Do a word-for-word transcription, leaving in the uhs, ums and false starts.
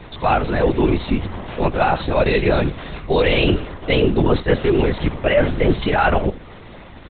Claro, né, o do homicídio contra a senhora Eliane. Porém, tem duas testemunhas que presenciaram